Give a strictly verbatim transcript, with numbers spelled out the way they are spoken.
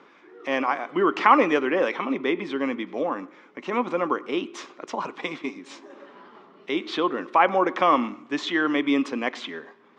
And I, we were counting the other day, like, how many babies are going to be born? I came up with the number eight. That's a lot of babies. Eight children. Five more to come this year, maybe into next year.